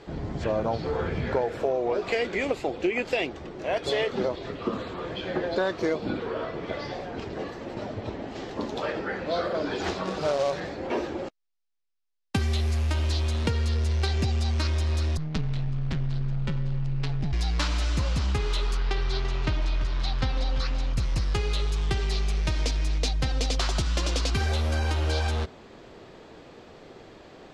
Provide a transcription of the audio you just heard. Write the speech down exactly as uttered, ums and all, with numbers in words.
so I don't go forward. Okay, beautiful. Do your thing. That's it. Yeah. Thank you. Uh,